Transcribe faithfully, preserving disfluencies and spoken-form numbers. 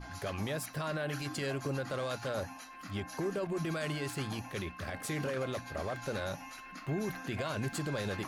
గమ్యస్థానానికి చేరుకున్న తర్వాత ఎక్కువ డబ్బు డిమాండ్ చేసే ఇక్కడి టాక్సీ డ్రైవర్ల ప్రవర్తన పూర్తిగా అనుచితమైనది.